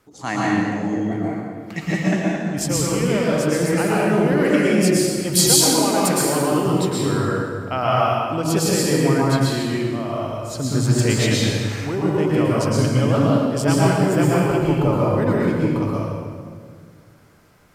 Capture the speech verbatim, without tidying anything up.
Climbing. So here, I don't know where it is. If someone wanted to go on a little tour, uh, let's just say they wanted to do uh, some visitation, where would they go? Is it Manila? Is that where people go? Where do people go?